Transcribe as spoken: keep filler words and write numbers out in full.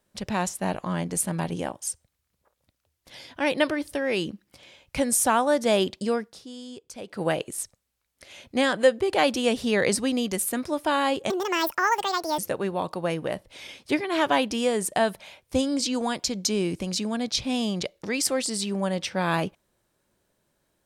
to pass that on to somebody else. All right, number three, consolidate your key takeaways. Now, the big idea here is we need to simplify and minimize all of the great ideas that we walk away with. You're going to have ideas of things you want to do, things you want to change, resources you want to try.